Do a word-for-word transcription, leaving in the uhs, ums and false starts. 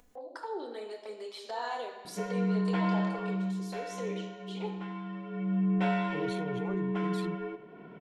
Como caluna, independente da área, você tem, tem contato com alguém professor, seja? Como seu Osório?